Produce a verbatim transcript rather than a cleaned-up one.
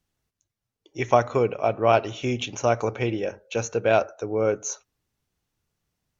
If I could, I'd write a huge encyclopedia just about the words.